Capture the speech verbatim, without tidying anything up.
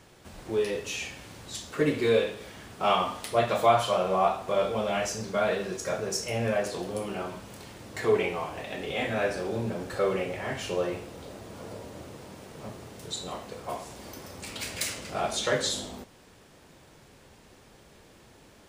which is pretty good. Um, like the flashlight a lot, but one of the nice things about it is it's got this anodized aluminum coating on it, and the anodized aluminum coating actually, oh, just knocked it off, uh, strikes